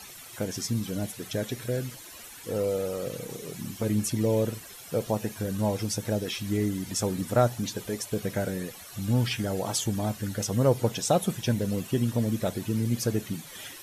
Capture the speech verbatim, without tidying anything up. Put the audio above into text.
care se simt jenați de ceea ce cred, părinților, poate că nu au ajuns să creadă și ei, li s-au livrat niște texte pe care nu și le-au asumat încă sau nu le-au procesat suficient de mult, fie din comoditate, fie din lipsă de timp,